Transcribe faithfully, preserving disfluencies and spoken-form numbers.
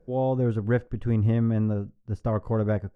wall. There was a rift between him and the, the star quarterback